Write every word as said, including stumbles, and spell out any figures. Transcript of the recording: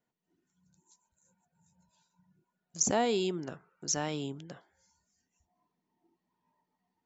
Взаимно, взаимно.